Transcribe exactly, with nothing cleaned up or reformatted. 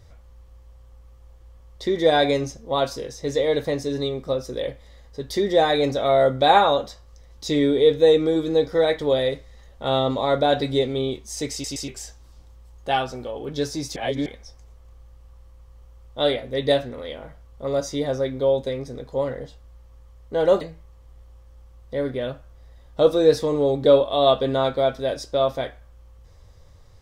Two dragons, watch this. His air defense isn't even close to there. So two dragons are about to, if they move in the correct way, um, are about to get me sixty-six thousand gold with just these two dragons. Oh yeah, they definitely are. Unless he has like gold things in the corners. No, don't. There we go. Hopefully this one will go up and not go after that spell effect.